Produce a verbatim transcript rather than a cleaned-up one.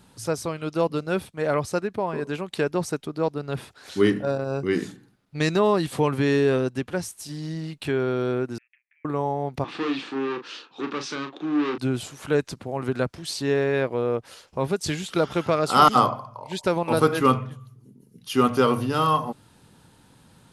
ça sent une odeur de neuf, mais alors ça dépend, hein, il y a des gens qui adorent cette odeur de neuf. Oui, Euh, oui. mais non, il faut enlever euh, des plastiques, euh, des collants. Parfois, il faut repasser un coup euh, de soufflette pour enlever de la poussière. euh. En fait, c'est juste la préparation, juste, Ah, juste avant de en la fait, tu, mettre. in- tu interviens